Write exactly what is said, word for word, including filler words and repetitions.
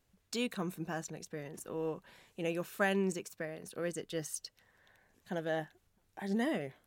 do come from personal experience or, you know, your friend's experience? Or is it just kind of a, I don't know.